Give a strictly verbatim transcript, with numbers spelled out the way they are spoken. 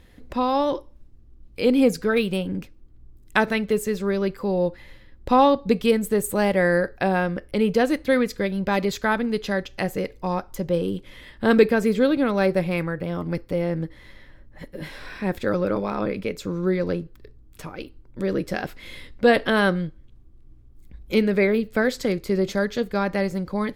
Paul, in his greeting, I think this is really cool. Paul begins this letter, um, and he does it through his greeting by describing the church as it ought to be, um, because he's really going to lay the hammer down with them. After a little while, it gets really tight, really tough. But um, in the very first two, to the church of God that is in Corinth,